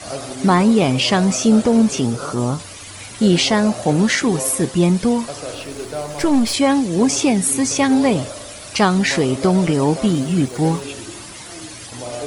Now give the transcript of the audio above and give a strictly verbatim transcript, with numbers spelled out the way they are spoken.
满眼伤心东景河，一山红树四边多。众轩无限思乡泪，漳水东流碧玉波。